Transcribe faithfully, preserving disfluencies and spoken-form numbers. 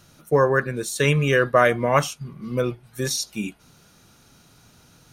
foreword in the same year by Moshe Milevsky.